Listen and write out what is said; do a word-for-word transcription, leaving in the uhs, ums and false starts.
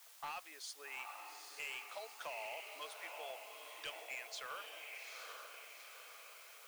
Obviously, a cold call, most people don't answer.